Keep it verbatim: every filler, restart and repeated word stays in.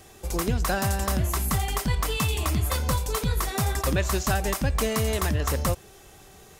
Curiosidade. Comércio sabe pra quê, mas não sei pra